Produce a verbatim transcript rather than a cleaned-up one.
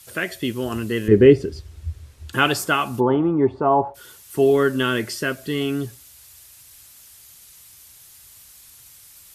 affects people on a day-to-day basis. How to stop blaming yourself for not accepting